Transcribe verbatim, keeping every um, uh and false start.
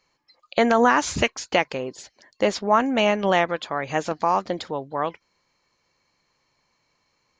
In the last six decades, this one-man laboratory has evolved into a world.